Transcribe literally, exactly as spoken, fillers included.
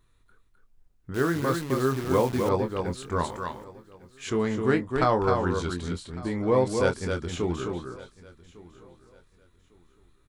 Very muscular, well-developed, and strong, showing great power of resistance and being well set into the shoulders.